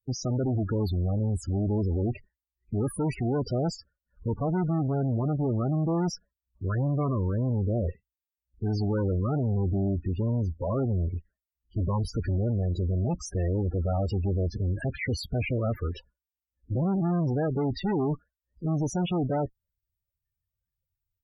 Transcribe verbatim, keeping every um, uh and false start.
as somebody who goes running three days a week, your first real test will probably be when one of your running days lands on a rainy day. This is where the running maybe begins bargaining. He bumps the commitment to the next day with a vow to give it an extra special effort. Then it means that day too is essentially back